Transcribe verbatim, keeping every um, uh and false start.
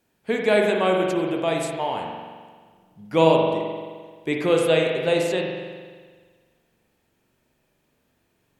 Who gave them over to a debased mind? God did. Because they, they said,